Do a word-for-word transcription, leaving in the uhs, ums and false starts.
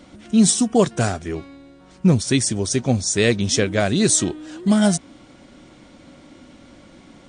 insuportável. Não sei se você consegue enxergar isso, mas